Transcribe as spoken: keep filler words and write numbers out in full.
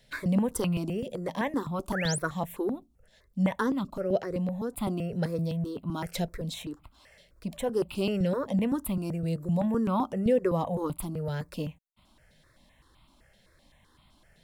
nĩ mũteng'eri na anahotana thahabu na anakorwo arĩ mũhotani mahenya-inĩ ma championship. Kipchoge Keino nĩ mũteng'eri wĩ ngumo mũno nĩ ũndũ wa ũhotani wake.